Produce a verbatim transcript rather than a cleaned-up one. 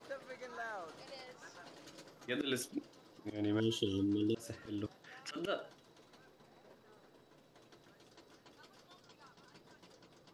so freaking loud. It is. كده الاسم يعني ماشي يا عم الله يسهل له. تصدق